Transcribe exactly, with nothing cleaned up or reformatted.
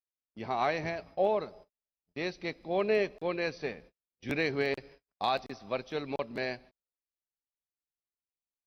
यहां आए हैं और देश के कोने कोने से जुड़े हुए आज इस वर्चुअल मोड में